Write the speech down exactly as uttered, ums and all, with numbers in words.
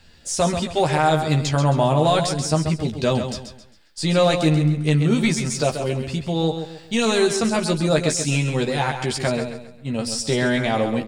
some people have internal monologues and some people don't. So, you know, like in, in movies and stuff, when people, you know, there's sometimes there'll be like a scene where the actor's kind of, you know, staring out a,